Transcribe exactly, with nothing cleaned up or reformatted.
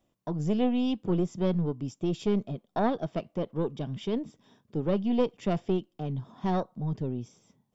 Auxiliary policemen will be stationed at all affected road junctions to regulate traffic and help motorists.